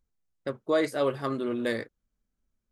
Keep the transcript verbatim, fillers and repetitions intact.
طب كويس أوي، الحمد لله.